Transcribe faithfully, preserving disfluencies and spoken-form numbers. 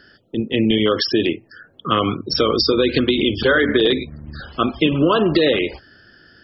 in, in New York City. Um, so, so they can be very big. Um, in one day,